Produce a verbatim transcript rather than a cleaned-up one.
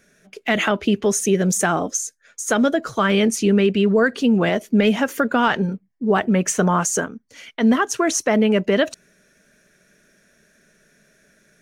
at how people see themselves. Some of the clients you may be working with may have forgotten what makes them awesome. And that's where spending a bit of